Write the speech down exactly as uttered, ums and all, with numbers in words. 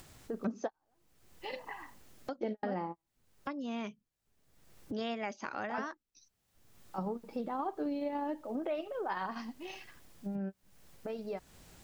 tôi cũng sợ. Cho nên là có nha, nghe là sợ đó. Ừ thì đó, tôi cũng rén đó bà. Ừ, bây giờ